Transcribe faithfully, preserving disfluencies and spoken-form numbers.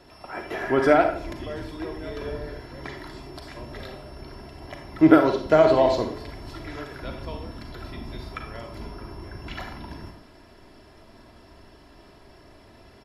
What's that? That was that was awesome.